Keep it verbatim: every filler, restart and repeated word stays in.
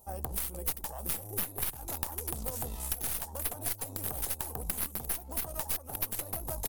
Halt nicht so längst gebracht. Einmal angenommen, was kann ich eingereicht? Und du, die Zeit muss man auch schon nachsteigen, was